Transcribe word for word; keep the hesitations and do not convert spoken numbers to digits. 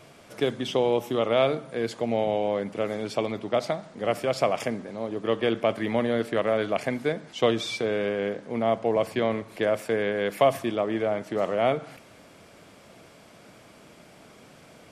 Que piso Ciudad Real es como entrar en el salón de tu casa gracias a la gente, ¿no? Yo creo que el patrimonio de Ciudad Real es la gente. Sois eh, una población que hace fácil la vida en Ciudad Real.